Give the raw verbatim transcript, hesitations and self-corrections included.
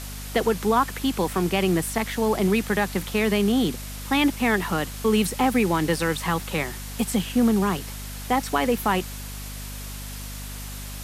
that would block people from getting the sexual and reproductive care they need. Planned Parenthood believes everyone deserves health care. It's a human right. That's why they fight